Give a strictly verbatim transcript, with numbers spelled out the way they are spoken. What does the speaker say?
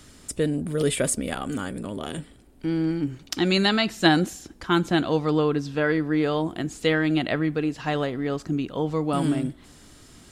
It's been really stressing me out. I'm not even gonna lie. Mm, I mean, that makes sense. Content overload is very real, and staring at everybody's highlight reels can be overwhelming. Mm.